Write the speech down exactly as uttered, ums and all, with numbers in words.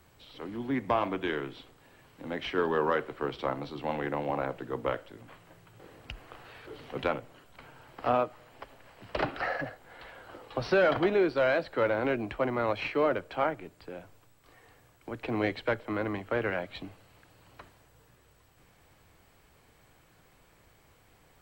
So you lead bombardiers and make sure we're right the first time. This is one we don't want to have to go back to. Lieutenant. Uh, well, sir, if we lose our escort one hundred twenty miles short of target, uh, what can we expect from enemy fighter action?